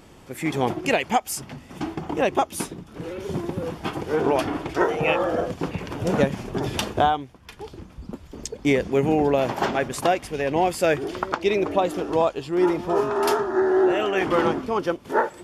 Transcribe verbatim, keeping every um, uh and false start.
a few times. G'day, pups. G'day, pups. Right, there you go. There you go. Um, yeah, we've all uh, made mistakes with our knives, so getting the placement right is really important. That'll do, Bruno. Come on, jump.